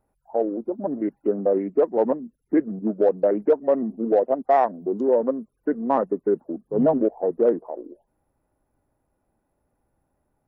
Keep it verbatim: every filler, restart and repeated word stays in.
เขาจักมันเฮ็ดจังไดจักว่ามันเป็นอยู่บ่อนใดจักมันหัวทั้งตั้งบ่รู้ว่ามันเป็นมาแต่แต่ผุดก็ยังบ่เข้าใจเขา